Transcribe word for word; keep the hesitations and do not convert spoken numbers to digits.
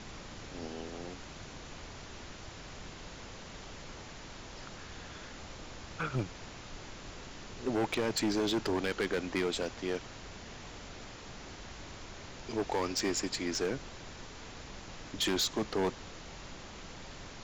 वो क्या चीज़ है जो धोने पे गंदी हो जाती है? वो कौन सी ऐसी चीज़ है जिसको धो